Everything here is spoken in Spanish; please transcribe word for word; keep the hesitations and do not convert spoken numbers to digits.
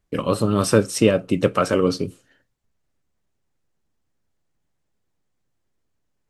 O no sé si a ti te pasa algo así.